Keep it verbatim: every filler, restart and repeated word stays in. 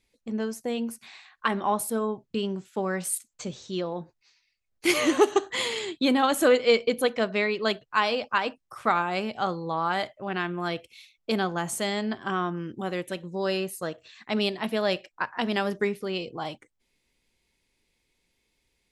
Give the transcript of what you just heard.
in those things, I'm also being forced to heal. You know, so it, it's like a very, like, I, I cry a lot when I'm like in a lesson, um, whether it's like voice, like, I mean, I feel like, I, I mean, I was briefly like